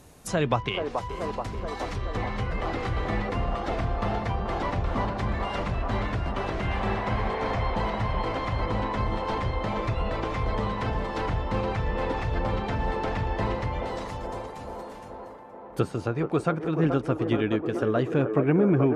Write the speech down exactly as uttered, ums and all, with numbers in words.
सारी बातें तो साथियों को स्वागत करते हैं जलसा फीजी रेडियो के लाइव प्रोग्राम में हूँ